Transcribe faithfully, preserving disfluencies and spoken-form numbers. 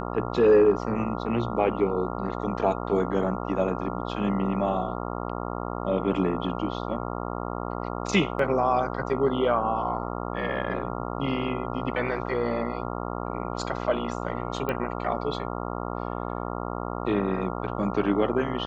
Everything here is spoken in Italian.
Se, c'è- se non, se non sbaglio, nel contratto è garantita la retribuzione minima eh, per legge, giusto? Sì, per la categoria eh, Ok. di, di dipendente mm, scaffalista in supermercato, sì. E per quanto riguarda invece